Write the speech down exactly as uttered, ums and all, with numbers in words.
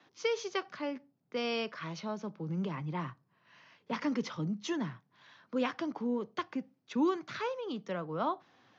새 시작할 때 가셔서 보는 게 아니라 약간 그 전주나 뭐 약간 그 딱 그 좋은 타이밍이 있더라고요.